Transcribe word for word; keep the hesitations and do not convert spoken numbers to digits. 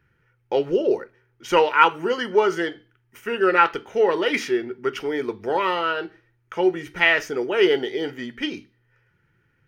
award. So I really wasn't figuring out the correlation between LeBron, Kobe's passing away, and the M V P.